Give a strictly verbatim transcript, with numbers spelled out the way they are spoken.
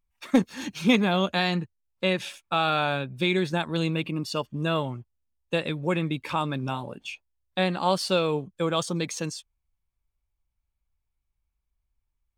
you know, and if uh, Vader's not really making himself known, that it wouldn't be common knowledge. And also, it would also make sense